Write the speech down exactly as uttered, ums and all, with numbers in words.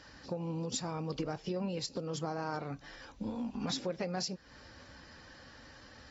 con mucha motivación y esto nos va a dar más fuerza y más